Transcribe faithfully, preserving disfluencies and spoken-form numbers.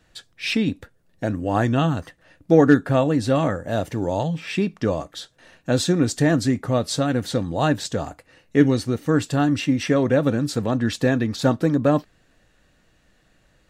sheep. And why not? Border Collies are, after all, sheepdogs. As soon as Tansy caught sight of some livestock, it was the first time she showed evidence of understanding something about